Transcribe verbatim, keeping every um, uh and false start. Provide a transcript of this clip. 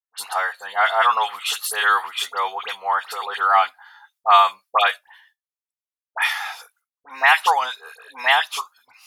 this entire thing. I, I don't know if we should stay there or if we should go. We'll get more into it later on. Um, but natural, natural,